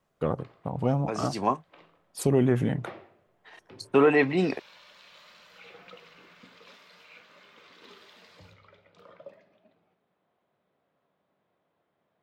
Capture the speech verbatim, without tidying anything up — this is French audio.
carré. Alors, vraiment, Vas-y, un dis-moi. solo leveling. Solo leveling,